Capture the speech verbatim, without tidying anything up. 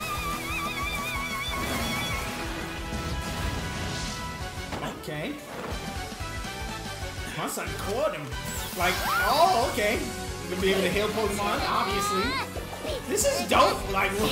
Okay. My son caught him. Like, oh, okay. You're gonna be able to heal Pokemon, obviously. This is dope. Like,